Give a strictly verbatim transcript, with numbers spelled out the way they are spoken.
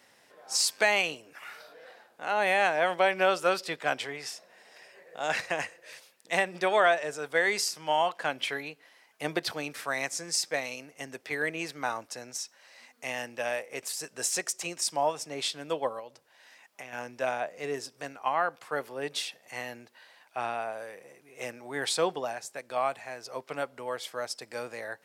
Spain. Oh, yeah, everybody knows those two countries. Uh, Andorra is a very small country in between France and Spain in the Pyrenees Mountains, and uh, it's the sixteenth smallest nation in the world. And uh, it has been our privilege, and uh, and we're so blessed that God has opened up doors for us to go there